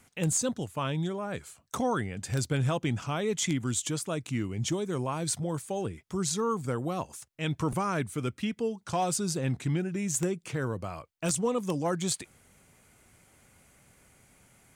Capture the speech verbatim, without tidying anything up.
and simplifying your life. Corient has been helping high achievers just like you enjoy their lives more fully, preserve their wealth, and provide for the people, causes, and communities they care about. As one of the largest